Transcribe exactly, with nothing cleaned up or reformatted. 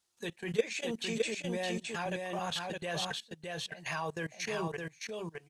The tradition the teaches tradition men teaches how to men cross, how the, to desert, cross the desert and how their children, how their children